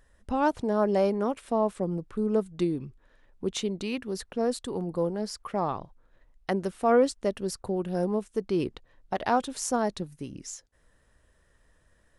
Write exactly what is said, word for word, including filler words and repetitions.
path now lay not far from the Pool of Doom, which indeed was close to Umgona's kraal, and the forest that was called Home of the Dead, but out of sight of these.